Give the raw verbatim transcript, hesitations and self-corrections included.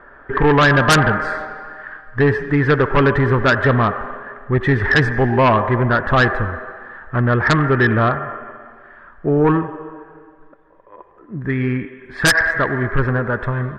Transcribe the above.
Dhikrullah in abundance. This, these are the qualities of that Jamaat, which is Hizbullah, given that title. And Alhamdulillah, all the sects that will be present at that time